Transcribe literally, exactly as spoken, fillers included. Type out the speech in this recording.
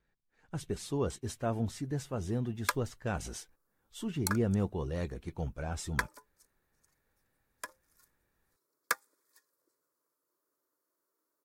As pessoas estavam se desfazendo de suas casas. Sugeri a meu colega que comprasse uma.